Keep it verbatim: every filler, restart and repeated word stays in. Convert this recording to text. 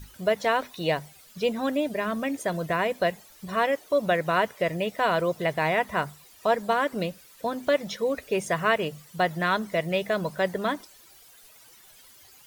बचाव किया, जिन्होंने ब्राह्मण समुदाय पर भारत को बर्बाद करने का आरोप लगाया था और बाद में उन पर झूठ के सहारे बदनाम करने का मुकदमा